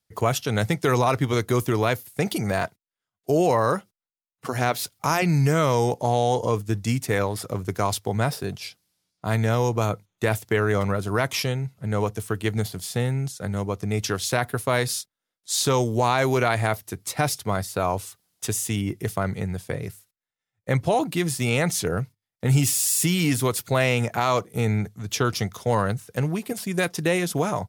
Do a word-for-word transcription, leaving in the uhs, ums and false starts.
question. I think there are a lot of people that go through life thinking that, or perhaps I know all of the details of the gospel message. I know about death, burial, and resurrection. I know about the forgiveness of sins. I know about the nature of sacrifice. So why would I have to test myself to see if I'm in the faith? And Paul gives the answer, and he sees what's playing out in the church in Corinth, and we can see that today as well.